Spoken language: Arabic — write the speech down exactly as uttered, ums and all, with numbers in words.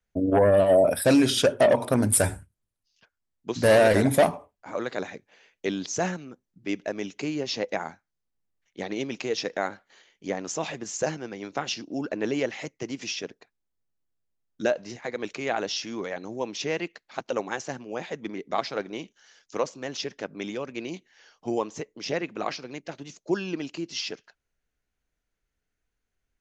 واخلي الشقة اكتر من سهم. بص هقول ده لك على حاجه، ينفع؟ هقول لك على حاجه. السهم بيبقى ملكيه شائعه. يعني ايه ملكيه شائعه؟ يعني صاحب السهم ما ينفعش يقول انا ليا الحته دي في الشركه. لا، دي حاجه ملكيه على الشيوع. يعني هو مشارك حتى لو معاه سهم واحد ب عشرة جنيه في راس مال شركه بمليار جنيه، هو مس- مشارك بال عشرة جنيه بتاعته دي في كل ملكيه الشركه.